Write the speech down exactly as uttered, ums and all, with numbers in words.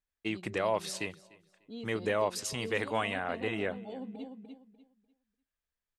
Meio que The Office, Isso, meio The Office, assim, vergonha alheia. humor